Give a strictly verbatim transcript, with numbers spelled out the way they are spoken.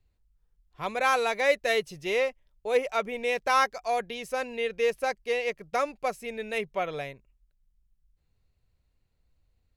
हमरा लगैत अछि जे ओहि अभिनेताक ऑडिशन निर्देशककेँ एकदम पसिन्न नहि पड़लनि।